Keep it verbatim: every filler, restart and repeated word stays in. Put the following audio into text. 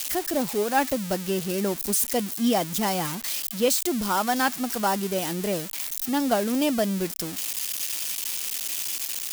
ಲೇಖಕ್ರ ಹೋರಾಟದ್ ಬಗ್ಗೆ ಹೇಳೋ ಪುಸ್ತಕದ್ ಈ ಅಧ್ಯಾಯ ಎಷ್ಟು ಭಾವನಾತ್ಮಕವಾಗಿದೆ ಅಂದ್ರೆ ನಂಗ್ ಅಳುನೇ ಬಂದ್ಬಿಡ್ತು.